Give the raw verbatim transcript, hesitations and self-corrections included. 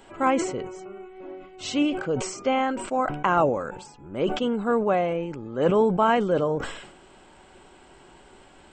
prices. She could stand for hours, making her way little by little